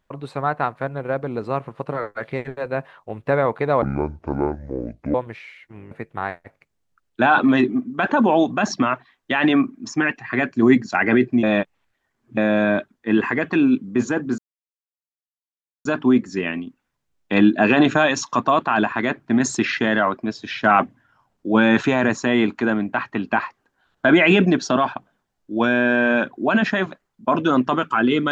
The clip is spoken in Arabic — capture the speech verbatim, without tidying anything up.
برضه سمعت عن فن الراب اللي ظهر في الفترة الأخيرة ده ومتابع وكده، ولا أنت لا الموضوع مش مفيد معاك؟ لا م- بتابعه بسمع. يعني سمعت حاجات لويجز عجبتني. آه، الحاجات ال- بالذات بالذات ويجز يعني الأغاني فيها إسقاطات على حاجات تمس الشارع وتمس الشعب، وفيها رسائل كده من تحت لتحت، فبيعجبني بصراحة. و... وأنا شايف برضو ينطبق عليه